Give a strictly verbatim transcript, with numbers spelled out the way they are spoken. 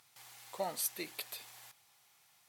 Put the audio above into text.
Konstigt.